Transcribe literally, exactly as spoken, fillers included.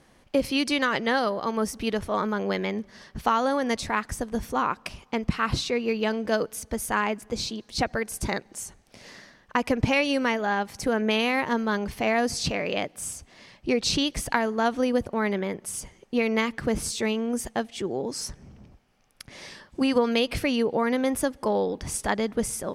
If you do not know, O most beautiful among women, follow in the tracks of the flock and pasture your young goats beside the sheep shepherd's tents. I compare you, my love, to a mare among Pharaoh's chariots. Your cheeks are lovely with ornaments, your neck with strings of jewels. We will make for you ornaments of gold studded with silver.